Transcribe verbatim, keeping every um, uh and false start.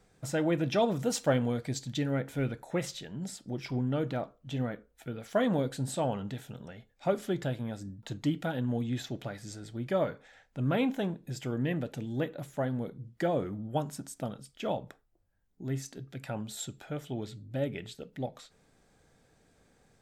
So where the job of this framework is to generate further questions, which will no doubt generate further frameworks and so on indefinitely, hopefully taking us to deeper and more useful places as we go. The main thing is to remember to let a framework go once it's done its job, lest it becomes superfluous baggage that blocks.